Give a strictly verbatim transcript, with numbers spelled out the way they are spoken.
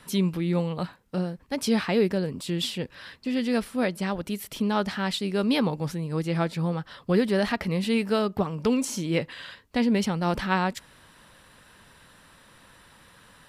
禁不用了。呃，那其实还有一个冷知识，就是这个伏尔加，我第一次听到它是一个面膜公司，你给我介绍之后嘛，我就觉得它肯定是一个广东企业，但是没想到它